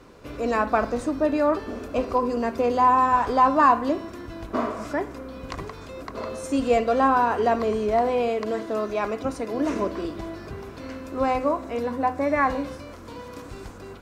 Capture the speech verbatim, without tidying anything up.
En la parte superior escogí una tela lavable, ¿okay? Siguiendo la, la medida de nuestro diámetro según las botellas. Luego en los laterales